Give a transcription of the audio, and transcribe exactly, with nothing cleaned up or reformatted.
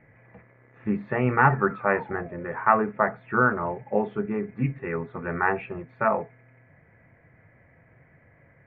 The same advertisement in the Halifax Journal also gave details of the mansion itself.